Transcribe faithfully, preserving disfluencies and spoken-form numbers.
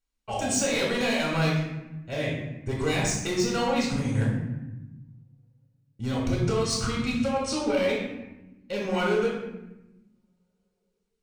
I often say every day, I'm like, hey, the grass isn't always greener. You know, put those creepy thoughts away, and what are the